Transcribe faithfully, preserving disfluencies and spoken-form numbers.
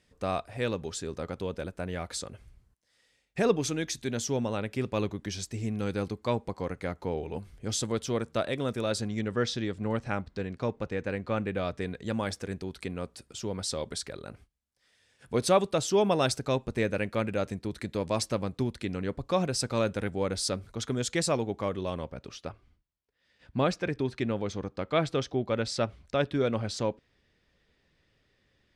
Helbusilta, joka tuo teille tämän jakson. Helbus on yksityinen suomalainen kilpailukykyisesti hinnoiteltu kauppakorkeakoulu, jossa voit suorittaa englantilaisen University of Northamptonin kauppatieteiden kandidaatin ja maisterin tutkinnot Suomessa opiskellen. Voit saavuttaa suomalaista kauppatieteiden kandidaatin tutkintoa vastaavan tutkinnon jopa kahdessa kalenterivuodessa, koska myös kesälukukaudella on opetusta. Maisteritutkinnon voi suorittaa kaksitoista kuukaudessa tai työn ohessa op-